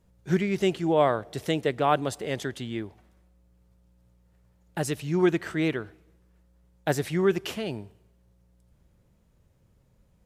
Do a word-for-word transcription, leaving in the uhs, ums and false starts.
Who do you think you are to think that God must answer to you? As if you were the creator, as if you were the king.